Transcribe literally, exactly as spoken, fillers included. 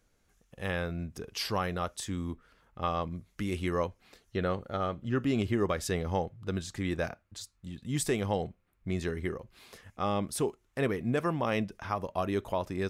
and try not to um, be a hero. You know, um, you're being a hero by staying at home. Let me just give you that. Just you, you staying at home means you're a hero. Um, so anyway, never mind how the audio quality is.